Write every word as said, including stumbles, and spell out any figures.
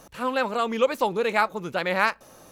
ทางโรงแรมของเรามีรถไปส่งด้วยนะครับคนสนใจไหมฮะ